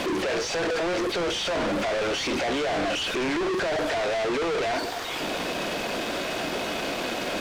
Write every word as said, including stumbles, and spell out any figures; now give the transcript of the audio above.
El tercer puesto son para los italianos Luca Cadalora